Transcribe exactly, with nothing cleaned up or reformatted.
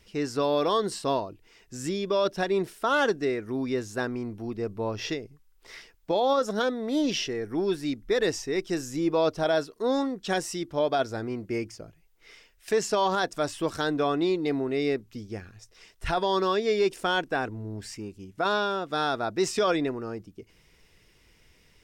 هزاران سال زیباترین فرد روی زمین بوده باشه، باز هم میشه روزی برسه که زیباتر از اون کسی پا بر زمین بگذاره. فصاحت و سخنرانی نمونه دیگه است، توانایی یک فرد در موسیقی و و و بسیاری نمونه‌های دیگه.